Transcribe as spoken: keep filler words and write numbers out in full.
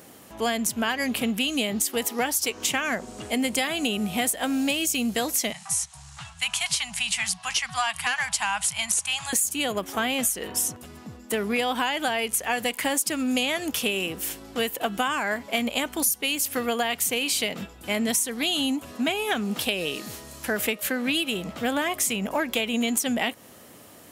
blends modern convenience with rustic charm, and the dining has amazing built-ins. The kitchen features butcher block countertops and stainless steel appliances. The real highlights are the custom man cave with a bar and ample space for relaxation, and the serene ma'am cave, perfect for reading, relaxing, or getting in some exercise.